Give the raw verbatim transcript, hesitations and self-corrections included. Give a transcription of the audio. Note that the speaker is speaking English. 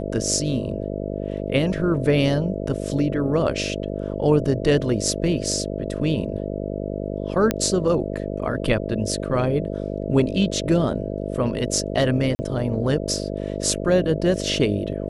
the scene, and her van the fleeter rushed o'er the deadly space between. "Hearts of oak," our captains cried, when each gun from its adamantine lips spread a death shade